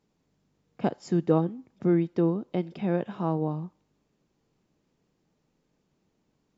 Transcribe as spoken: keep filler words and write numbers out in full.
Katsudon Burrito and Carrot Halwa